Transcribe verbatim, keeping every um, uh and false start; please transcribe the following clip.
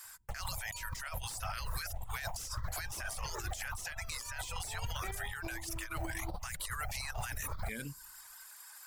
Elevate your travel style with Quince. Quince has all the jet-setting essentials you'll want for your next getaway, like European linen. Good?